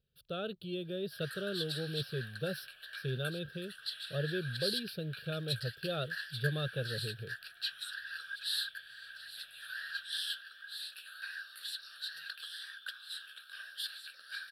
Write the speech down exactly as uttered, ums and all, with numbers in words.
गिरफ्तार किए गए सत्रह लोगों में से दस सेना में थे और वे बड़ी संख्या में हथियार जमा कर रहे थे।